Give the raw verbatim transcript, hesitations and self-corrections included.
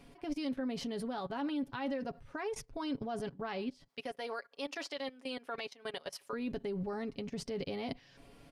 That gives you information as well. That means either the price point wasn't right because they were interested in the information when it was free, but they weren't interested in it,